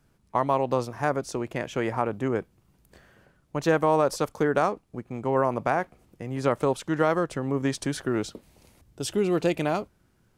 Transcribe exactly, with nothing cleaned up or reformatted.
Our model doesn't have it, so we can't show you how to do it. Once you have all that stuff cleared out, we can go around the back and use our Phillips screwdriver to remove these two screws. The screws were taken out.